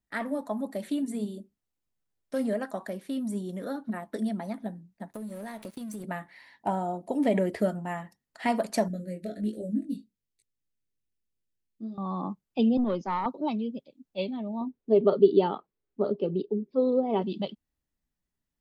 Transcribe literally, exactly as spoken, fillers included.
À đúng rồi, có một cái phim gì, tôi nhớ là có cái phim gì nữa mà tự nhiên bà nhắc làm làm tôi nhớ là cái phim gì mà ờ, cũng về đời thường mà hai vợ chồng mà người vợ bị ốm ấy nhỉ. Ờ, hình như nổi gió cũng là như thế, thế mà đúng không? Người vợ bị ờ, vợ kiểu bị ung thư hay là bị bệnh